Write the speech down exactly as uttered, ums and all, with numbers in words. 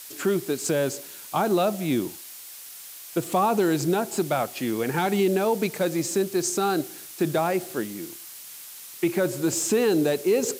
truth that says, I love you. The Father is nuts about you. And how do you know? Because he sent his Son to die for you. Because the sin that is